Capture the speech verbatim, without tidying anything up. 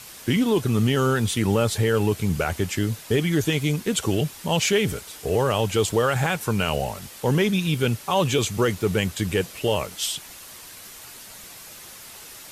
Do you look in the mirror and see less hair looking back at you? Maybe you're thinking, it's cool, I'll shave it. Or I'll just wear a hat from now on. Or maybe even, I'll just break the bank to get plugs.